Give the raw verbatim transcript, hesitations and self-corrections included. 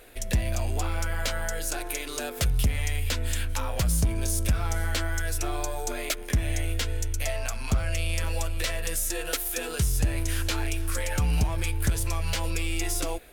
They got words, I can't live a king. I want see the scars, no way pain. And the money, I want that instead of feel the same. I ain't crazy on me, cause my mommy is so